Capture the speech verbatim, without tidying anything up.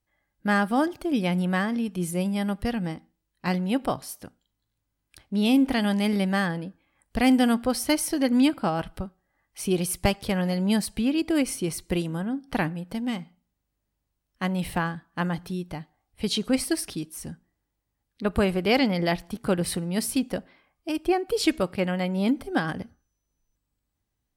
Ma a volte gli animali disegnano per me, al mio posto. Mi entrano nelle mani, prendono possesso del mio corpo, si rispecchiano nel mio spirito e si esprimono tramite me. Anni fa, a Matita, feci questo schizzo. Lo puoi vedere nell'articolo sul mio sito e ti anticipo che non è niente male.